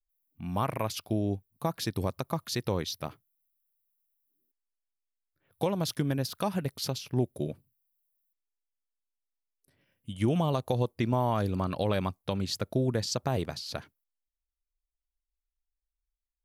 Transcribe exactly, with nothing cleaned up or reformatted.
Marraskuu kaksituhattakaksitoista. kolmaskymmeneskahdeksas luku. Jumala kohotti maailman olemattomista kuudessa päivässä.